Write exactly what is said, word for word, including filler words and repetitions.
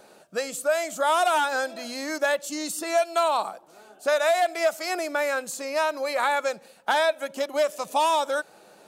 These things write I unto you, that ye sin not. Said, and if any man sin, we have an advocate with the Father.